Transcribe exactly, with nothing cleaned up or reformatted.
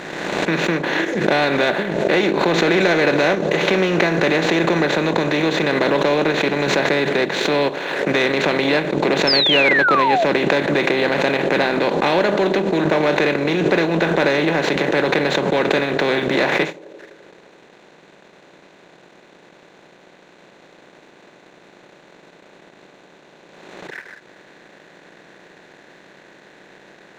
Anda. Hey, Josoli, la verdad es que me encantaría seguir conversando contigo, sin embargo acabo de recibir un mensaje de texto de mi familia, curiosamente iba a verme con ellos ahorita, de que ya me están esperando. Ahora por tu culpa voy a tener mil preguntas para ellos, así que espero que me soporten en todo el viaje.